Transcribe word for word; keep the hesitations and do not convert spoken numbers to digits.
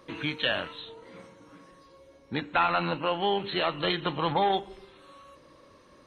features. Nityananda Prabhu, Sri Advaita Prabhu,